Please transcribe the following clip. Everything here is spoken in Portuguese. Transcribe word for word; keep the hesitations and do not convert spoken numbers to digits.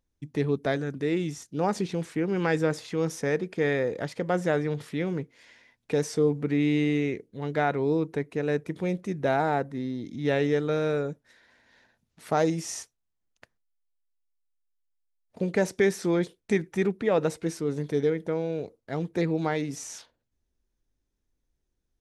de terror tailandês. Não assisti um filme, mas eu assisti uma série que é, acho que é baseada em um filme, que é sobre uma garota que ela é tipo uma entidade e aí ela faz com que as pessoas ti- tira o pior das pessoas, entendeu? Então é um terror mais